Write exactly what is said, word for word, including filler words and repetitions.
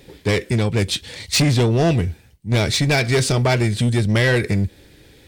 that, you know, that she's your woman. Now, she's not just somebody that you just married and